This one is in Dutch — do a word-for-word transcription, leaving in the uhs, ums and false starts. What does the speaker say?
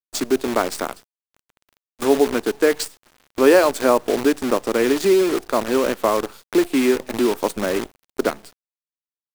button bij staat. Bijvoorbeeld met de tekst, wil jij ons helpen om dit en dat te realiseren? Dat kan heel eenvoudig. Klik hier en doe alvast mee. Bedankt.